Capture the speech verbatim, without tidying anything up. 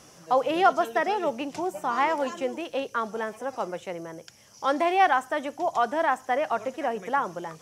और यही अवस्था रे रोगी को सहाय होइचंदी एही एम्बुलेंस रा कर्मचारी माने। अंधारिया रास्ता जो अध रास्ता रे अटकी रहितला एम्बुलेंस।